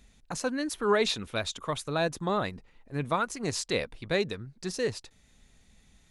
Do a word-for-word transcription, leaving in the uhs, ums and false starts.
A sudden inspiration flashed across the lad's mind, and advancing a step, he bade them desist.